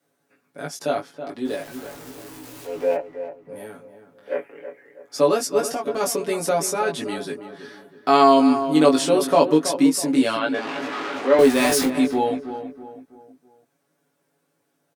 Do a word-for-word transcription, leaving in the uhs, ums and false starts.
That's tough to do that. Yeah. So let's let's talk about some things outside your music. Um, you know, the show's called Books, Beats, and Beyond, and we're always asking people,